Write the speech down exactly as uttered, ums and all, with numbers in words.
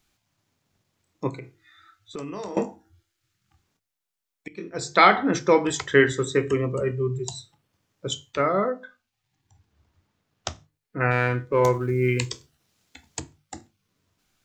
Okay. So now we can uh, start and stop this thread. So say for example I do this a start and probably